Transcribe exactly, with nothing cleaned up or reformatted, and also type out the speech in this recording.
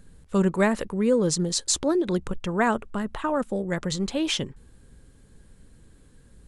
Photographic realism is splendidly put to rout by powerful representation.